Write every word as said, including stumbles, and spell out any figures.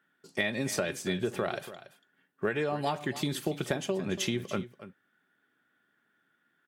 and insights needed to thrive. Ready to unlock your team's full potential and achieve un-